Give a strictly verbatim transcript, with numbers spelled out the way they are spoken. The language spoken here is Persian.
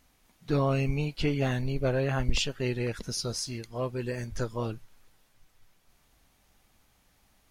دائمی که یعنی برای همیشه، غیر اختصاصی، قابل انتقال.